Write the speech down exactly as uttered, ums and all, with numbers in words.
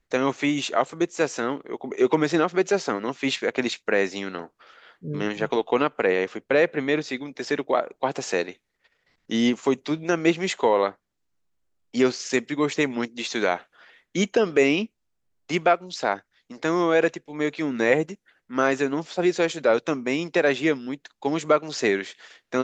Então eu fiz alfabetização, eu, eu comecei na alfabetização, não fiz aqueles prézinho, não. Mesmo já Uhum. colocou na pré. Aí foi pré, primeiro, segundo, terceiro, qua- quarta série. E foi tudo na mesma escola. E eu sempre gostei muito de estudar. E também de bagunçar. Então eu era tipo meio que um nerd, mas eu não sabia só estudar. Eu também interagia muito com os bagunceiros. Então